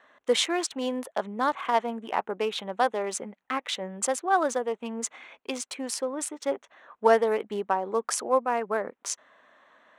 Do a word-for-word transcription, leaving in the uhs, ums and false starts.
the surest means of not having the approbation of others in actions as well as other things is to solicit it, whether it be by looks or by words.